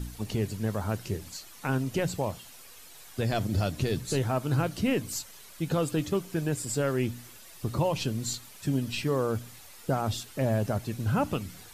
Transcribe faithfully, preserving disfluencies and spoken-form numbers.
My kids have never had kids. And guess what? They haven't had kids. They haven't had kids because they took the necessary precautions to ensure that uh, that didn't happen.